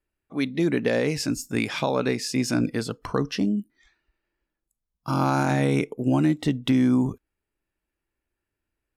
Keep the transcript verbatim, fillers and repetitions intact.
we do today, since the holiday season is approaching, I wanted to do